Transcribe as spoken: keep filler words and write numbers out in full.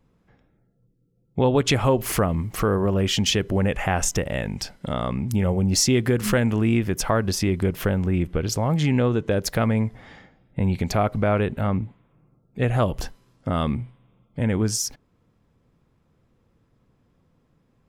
Well, what you hope from for a relationship when it has to end. Um, you know, when you see a good friend leave, it's hard to see a good friend leave. But as long as you know that that's coming and you can talk about it, um, it helped. Um, and it was...